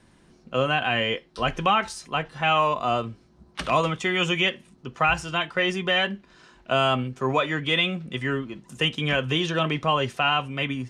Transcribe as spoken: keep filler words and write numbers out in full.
Other than that, I like the box. Like how uh, all the materials you get, the price is not crazy bad um, for what you're getting. If you're thinking uh, these are going to be probably five, maybe